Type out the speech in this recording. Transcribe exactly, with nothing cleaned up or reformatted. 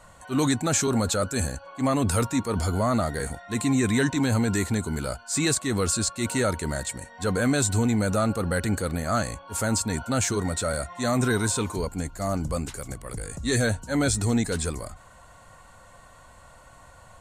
तो लोग इतना शोर मचाते हैं कि मानो धरती पर भगवान आ गए हों। लेकिन ये रियलिटी में हमें देखने को मिला सीएसके वर्सेस केकेआर के मैच में। जब एम एस धोनी मैदान पर बैटिंग करने आए तो फैंस ने इतना शोर मचाया कि आंद्रे रसेल को अपने कान बंद करने पड़ गए। ये है एम एस धोनी का जलवा।